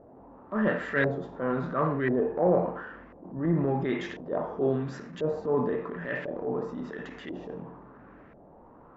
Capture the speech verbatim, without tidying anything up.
I had friends whose parents downgraded or remortgaged their homes just so they could have an overseas education.